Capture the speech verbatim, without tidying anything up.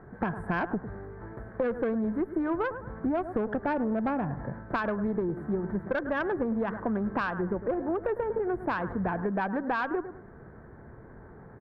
Passado? Eu sou Inês Silva e eu sou Catarina Barata. Para ouvir esse e outros programas, enviar comentários ou perguntas, entre no site w w w